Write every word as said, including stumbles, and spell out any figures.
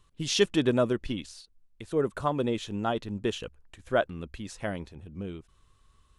He shifted another piece, a sort of combination knight and bishop, to threaten the piece Harrington had moved.